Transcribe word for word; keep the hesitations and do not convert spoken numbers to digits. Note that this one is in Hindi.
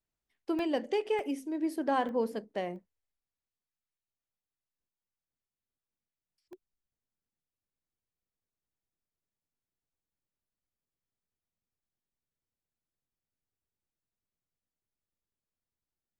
तुम्हें लगता है क्या इसमें भी सुधार हो सकता है?